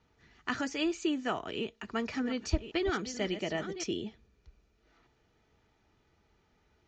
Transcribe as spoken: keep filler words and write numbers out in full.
Achos es i ddoe ac mae'n cymryd tipyn o amser i gyrraedd y tŷ.